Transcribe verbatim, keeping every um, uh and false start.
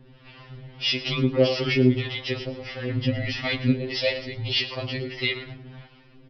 Checking across social media details of a friend generates heightened and decisive ignition content with fame.